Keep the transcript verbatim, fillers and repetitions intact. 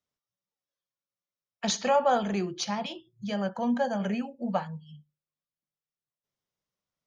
Es troba al riu Chari i a la conca del riu Ubangi.